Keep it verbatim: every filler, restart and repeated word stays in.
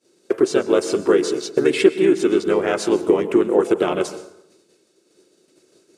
percent less some braces, and they ship you so there's no hassle of going to an orthodontist.